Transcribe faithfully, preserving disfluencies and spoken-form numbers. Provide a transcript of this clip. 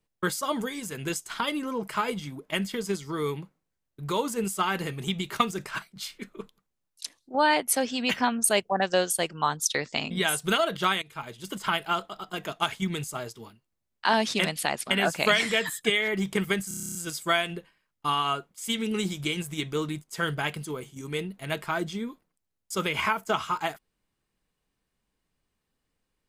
For some reason, this tiny little kaiju enters his room, goes inside him, and he becomes a kaiju. What? So he becomes like one of those like monster things? Yes, but not a giant kaiju, just a tiny, uh, uh, like a, a human-sized one. A human-sized one. And his okay. friend gets scared. He convinces his friend. Uh, seemingly, he gains the ability to turn back into a human and a kaiju. So they have to hide.